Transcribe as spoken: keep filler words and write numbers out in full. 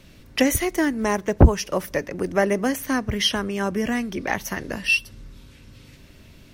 جسد آن مرد پشت افتاده بود و لباس ابریشمی آبی رنگی بر تن داشت.